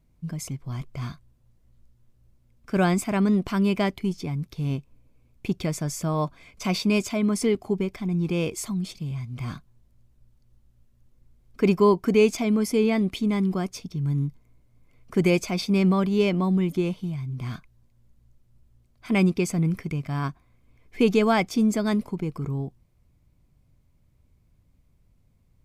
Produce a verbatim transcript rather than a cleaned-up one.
것을 보았다. 그러한 사람은 방해가 되지 않게 비켜서서 자신의 잘못을 고백하는 일에 성실해야 한다. 그리고 그대의 잘못에 의한 비난과 책임은 그대 자신의 머리에 머물게 해야 한다. 하나님께서는 그대가 회개와 진정한 고백으로